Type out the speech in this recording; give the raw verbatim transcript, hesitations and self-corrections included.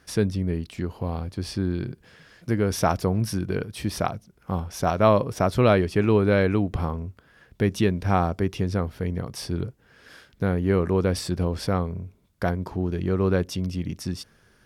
圣经的一句话，就是这个撒种子的去撒啊，撒到撒出来，有些落在路旁被践踏，被天上飞鸟吃了，那也有落在石头上干枯的，也有落在荆棘里窒息。